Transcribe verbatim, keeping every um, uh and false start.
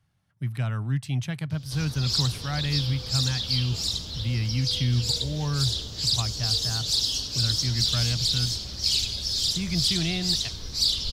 We've got our routine checkup episodes, and of course, Fridays we come at you via YouTube or the podcast app with our Feel Good Friday episodes. So you can tune in